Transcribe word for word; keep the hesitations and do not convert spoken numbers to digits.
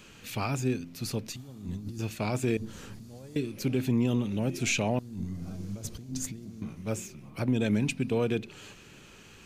Phase zu sortieren, in dieser Phase neu zu definieren und neu zu schauen, was bringt das Leben, was hat mir der Mensch bedeutet.